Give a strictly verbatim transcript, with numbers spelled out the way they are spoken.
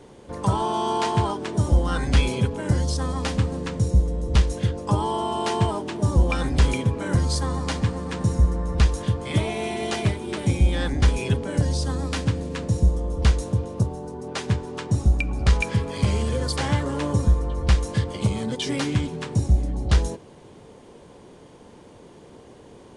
Oh, I need a bird song. Oh, I need a bird song. Hey, I need a bird song. Hey, little sparrow in the tree.